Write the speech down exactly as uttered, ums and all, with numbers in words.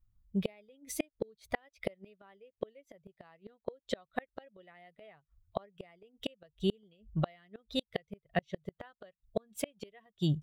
गैलिंग से पूछताछ करने वाले पुलिस अधिकारियों को चौखट पर बुलाया गया और गैलिंग के वकील ने बयानों की कथित अशुद्धता पर उनसे जिरह की।